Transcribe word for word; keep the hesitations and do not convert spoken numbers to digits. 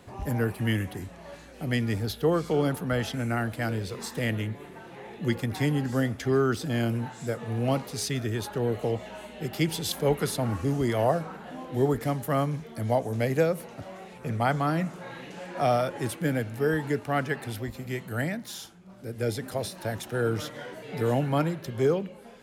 in their community. I mean, the historical information in Iron County is outstanding. We continue to bring tours in that want to see the historical. It keeps us focused on who we are, where we come from, and what we're made of, in my mind. Uh, it's been a very good project because we could get grants. That doesn't cost the taxpayers their own money to build.